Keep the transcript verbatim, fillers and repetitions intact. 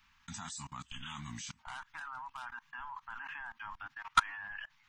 تر صحبت کنیم ممنون میشم. عرض کردم ما بررسی مختلفی انجام دادیم روی